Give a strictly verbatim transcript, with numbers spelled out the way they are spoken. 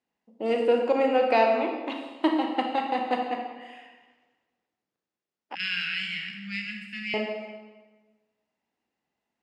¿Estás comiendo carne? Ah, ya, bueno, está bien.